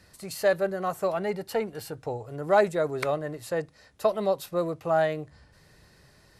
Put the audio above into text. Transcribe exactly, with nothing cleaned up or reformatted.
sixty-seven, and I thought I need a team to support, and the radio was on and it said Tottenham Hotspur were playing